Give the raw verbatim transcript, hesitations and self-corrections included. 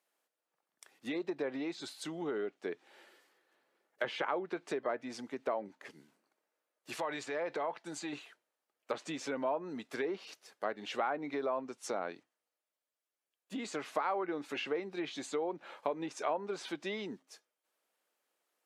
Jeder, der Jesus zuhörte, erschauderte bei diesem Gedanken. Die Pharisäer dachten sich, dass dieser Mann mit Recht bei den Schweinen gelandet sei. Dieser faule und verschwenderische Sohn hat nichts anderes verdient.